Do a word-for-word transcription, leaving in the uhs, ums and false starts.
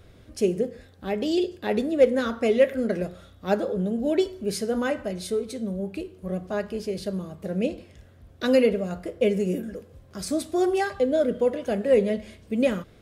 ചെയ്ത് അടിയിൽ അടിഞ്ഞു വരുന്ന ആ പെല്ലറ്റ് ഉണ്ടല്ലോ അത് ഒന്നും കൂടി വിശദമായി പരിശോധിച്ച് നോക്കി ഉറപ്പാക്കിയ ശേഷം മാത്രമേ അങ്ങനെ ഒരു വാക്ക് എഴുതുകയുള്ളൂ. അസോസ്പെർമിയ എന്ന് റിപ്പോർട്ടിൽ കണ്ടു കഴിഞ്ഞാൽ പിന്നെ